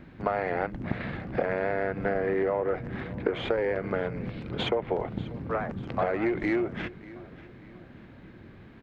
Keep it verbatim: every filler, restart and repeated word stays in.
man, and uh, you ought to, to say him and so forth. Right. Uh, you you.